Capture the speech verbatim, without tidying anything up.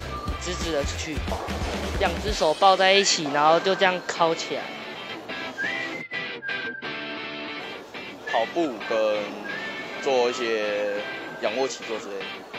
直直的去，两只手抱在一起，然后就这样靠起来。跑步跟做一些仰卧起坐之类的。